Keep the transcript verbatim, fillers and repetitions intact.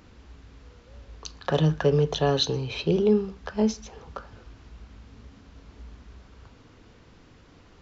короткометражный фильм кастинг